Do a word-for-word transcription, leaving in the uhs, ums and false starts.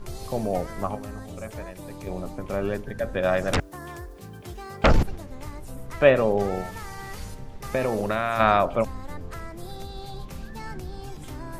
como más o menos un referente que una central eléctrica te da energía. Pero, pero una, pero